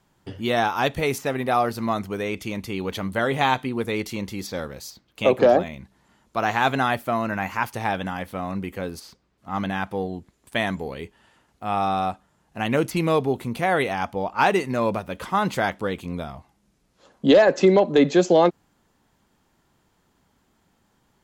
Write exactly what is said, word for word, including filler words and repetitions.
Yeah, I pay seventy dollars a month with A T and T, which I'm very happy with A T and T service. Can't okay. complain. But I have an iPhone, and I have to have an iPhone because I'm an Apple fanboy. Uh, and I know T-Mobile can carry Apple. I didn't know about the contract breaking, though. Yeah, T-Mobile, they just launched